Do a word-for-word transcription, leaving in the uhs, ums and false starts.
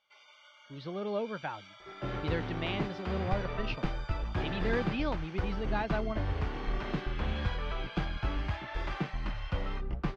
who's a little overvalued. Maybe their demand is a little artificial. Maybe they're a deal. Maybe these are the guys I want to